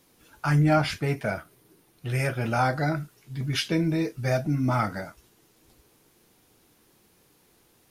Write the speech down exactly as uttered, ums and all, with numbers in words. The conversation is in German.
Ein Jahr später: Leere Lager, die Bestände werden mager.